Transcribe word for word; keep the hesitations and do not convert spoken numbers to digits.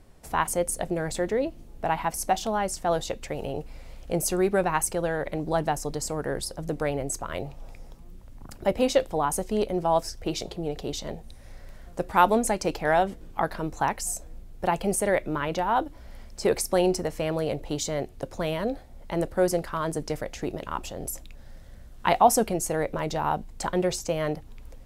facets of neurosurgery, but I have specialized fellowship training in cerebrovascular and blood vessel disorders of the brain and spine. My patient philosophy involves patient communication. The problems I take care of are complex, but I consider it my job to explain to the family and patient the plan and the pros and cons of different treatment options. I also consider it my job to understand